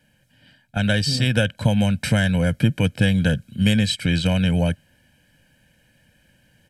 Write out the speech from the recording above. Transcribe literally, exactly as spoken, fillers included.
And I mm. see that common trend where people think that ministry is only what